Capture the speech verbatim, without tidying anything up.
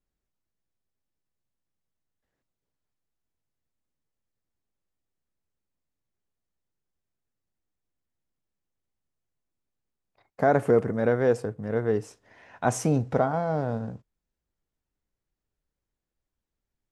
Cara, foi a primeira vez, foi a primeira vez. Assim, pra.